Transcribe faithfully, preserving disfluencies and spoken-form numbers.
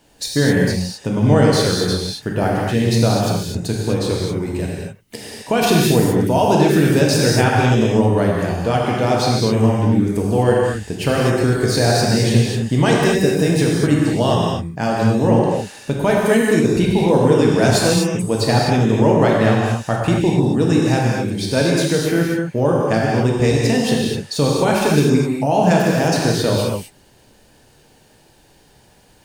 experience the memorial service for Doctor James Dobson that took place over the weekend. Question for you. With all the different events that are happening in the world right now, Doctor Dobson going home to be with the Lord, the Charlie Kirk assassination, you might think that things are pretty glum out in the world. But quite frankly, the people who are really wrestling with what's happening in the world right now are people who really haven't either studied Scripture or haven't really paid attention. So a question that we all have to ask ourselves,